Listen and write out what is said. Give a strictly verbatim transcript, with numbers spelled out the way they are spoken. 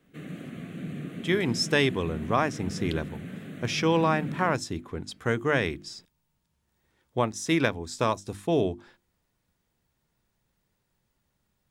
During stable and rising sea level, a shoreline parasequence progrades. Once sea level starts to fall,